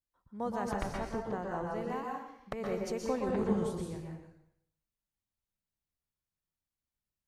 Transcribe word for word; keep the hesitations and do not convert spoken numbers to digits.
Modaz asmatuta daudela bere etxeko liburu guztiak.